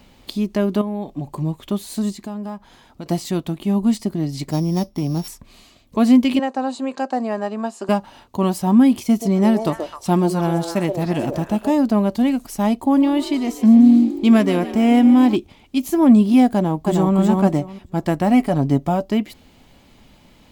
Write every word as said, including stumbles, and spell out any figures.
効いたうどんを黙々とする時間が私を解きほぐしてくれる時間になっています。個人的な楽しみ方にはなりますが、この寒い季節になると寒空の下で食べる温かいうどんがとにかく最高に美味しいです。今では庭園もあり、いつも賑やかな屋上の中で、また誰かのデパートエピ